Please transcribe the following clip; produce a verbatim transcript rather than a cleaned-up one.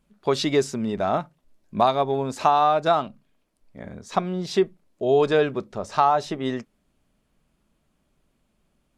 보시겠습니다. 마가복음 사 장 삼십오 절부터 사십일